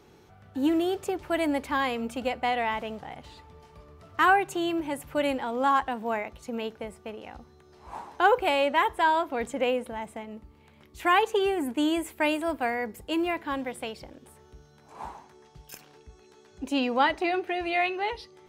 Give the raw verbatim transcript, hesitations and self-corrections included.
You need to put in the time to get better at English. Our team has put in a lot of work to make this video. Okay, that's all for today's lesson. Try to use these phrasal verbs in your conversations. Do you want to improve your English?